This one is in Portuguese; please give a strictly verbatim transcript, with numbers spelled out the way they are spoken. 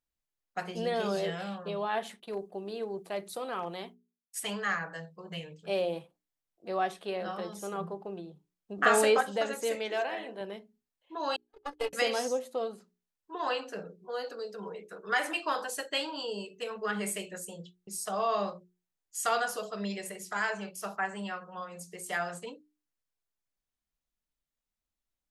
Patê de Não, eu, requeijão, eu acho que eu comi o tradicional, né? sem nada por dentro. É, eu acho que é o tradicional que Nossa. eu comi. Ah, Então você esse pode deve fazer o que ser você melhor quiser. ainda, né? Muito. Deve ser mais Vez- gostoso. Muito, muito, muito, muito. Mas me conta, você tem, tem alguma receita assim, tipo, que só, só na sua família vocês fazem, ou que só fazem em algum momento especial assim?